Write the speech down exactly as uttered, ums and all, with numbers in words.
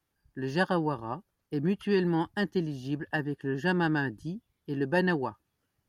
Le jarawara est mutuellement intelligible avec le jamamadí et le banawa.